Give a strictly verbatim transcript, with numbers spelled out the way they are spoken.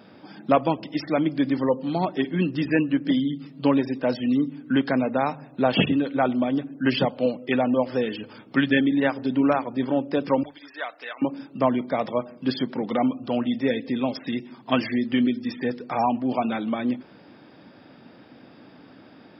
La Banque islamique de développement et une dizaine de pays, dont les États-Unis, le Canada, la Chine, l'Allemagne, le Japon et la Norvège. Plus d'un milliard de dollars devront être mobilisés à terme dans le cadre de ce programme dont l'idée a été lancée en juillet deux mille dix-sept à Hambourg en Allemagne.